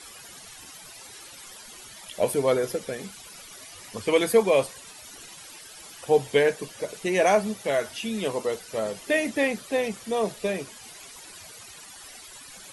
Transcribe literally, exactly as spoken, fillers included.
Alceu Valença tem. Alceu Valença eu gosto. Roberto Carlos. Tem Erasmo Carlos. Tinha Roberto Carlos. Tem, tem, tem. Não, tem.